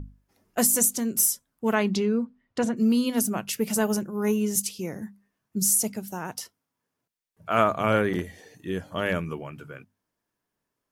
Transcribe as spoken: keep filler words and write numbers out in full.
assistance, what I do, doesn't mean as much because I wasn't raised here. I'm sick of that. Uh, I, yeah, I am the one to vent.